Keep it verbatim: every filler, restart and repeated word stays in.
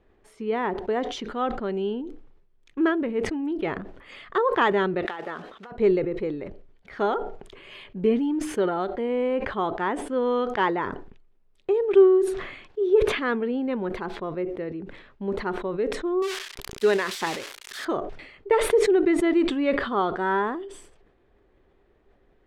سیادت باید چیکار کنی؟ من بهتون میگم، اما قدم به قدم و پله به پله. خب بریم سراغ کاغذ و قلم. امروز یه تمرین متفاوت داریم، متفاوت و دو نفره. خب دستتون رو بذارید روی کاغذ